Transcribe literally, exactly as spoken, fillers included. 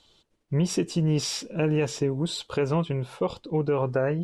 Mycetinis alliaceus présente une forte odeur d'ail